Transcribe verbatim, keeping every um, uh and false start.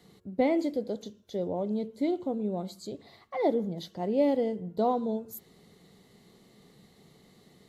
Będzie to dotyczyło nie tylko miłości, ale również kariery, domu,